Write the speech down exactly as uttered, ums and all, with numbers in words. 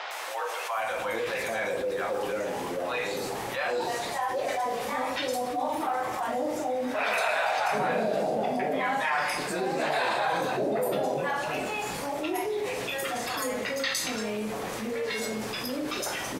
work to find a way to take advantage of the opportunity. Please. Yes.